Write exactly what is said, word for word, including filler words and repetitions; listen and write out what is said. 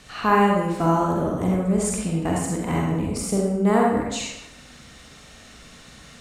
highly volatile and a risky investment avenue, so never